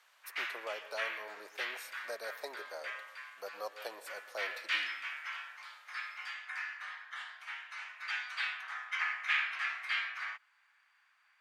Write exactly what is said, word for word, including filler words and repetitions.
It's me to write down only things that I think about, but not things I plan to do.